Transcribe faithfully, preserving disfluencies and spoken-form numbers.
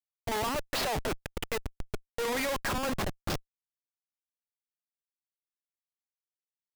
allow yourself to be in the real context.